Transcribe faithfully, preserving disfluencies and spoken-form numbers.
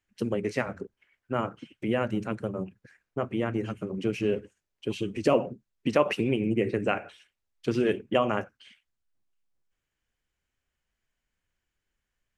这么一个价格。那比亚迪它可能，那比亚迪它可能就是就是比较比较平民一点，现在就是要拿